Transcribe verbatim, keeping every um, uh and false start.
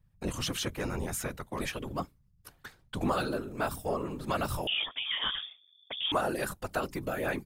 אני חושב שכן, אני אעשה את הכל. יש לך דוגמה? דוגמה על מהאחרון, בזמן האחרון. מה על איך פתרתי בעיה עם